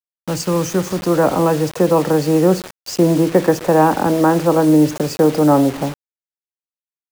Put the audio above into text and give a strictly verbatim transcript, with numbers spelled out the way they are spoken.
La solució futura en la gestió dels residus s'indica que estarà en mans de l'Administració autonòmica.